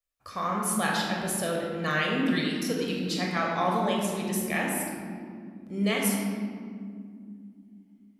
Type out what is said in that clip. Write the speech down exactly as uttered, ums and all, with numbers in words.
com slash episode nine three so that you can check out all the links we discussed. Next